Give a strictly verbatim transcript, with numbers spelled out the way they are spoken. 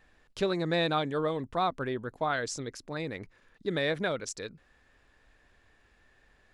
Killing a man on your own property requires some explaining. You may have noticed it.